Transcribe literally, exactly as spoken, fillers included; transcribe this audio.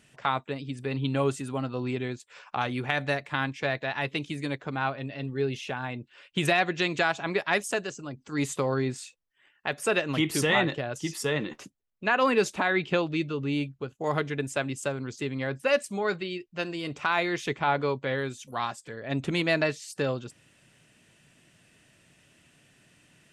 confident he's been. He knows he's one of the leaders. Uh, you have that contract. I, I think he's going to come out and, and really shine. He's averaging, Josh, I'm I've said this in like three stories. I've said it in like Keep two saying podcasts. It. Keep saying it. Not only does Tyreek Hill lead the league with four hundred seventy-seven receiving yards, that's more the than the entire Chicago Bears roster. And to me, man, that's still just